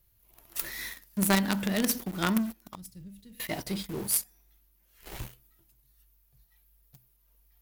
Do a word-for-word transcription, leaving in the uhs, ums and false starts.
Sein aktuelles Programm aus der Hüfte fertig los.